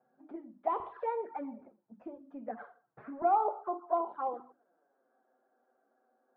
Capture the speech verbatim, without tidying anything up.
introduction and to, to the Pro Football Hall of Fame.